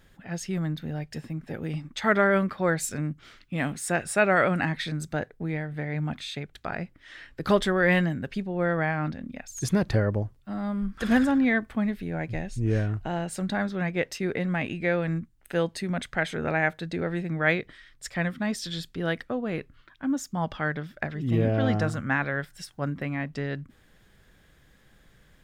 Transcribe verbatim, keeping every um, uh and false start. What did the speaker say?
As humans, we like to think that we chart our own course and, you know, set set our own actions, but we are very much shaped by the culture we're in and the people we're around. And yes. Isn't that terrible? Um, depends on your point of view, I guess. Yeah. Uh, sometimes when I get too in my ego and feel too much pressure that I have to do everything right, it's kind of nice to just be like, oh, wait, I'm a small part of everything. Yeah. It really doesn't matter if this one thing I did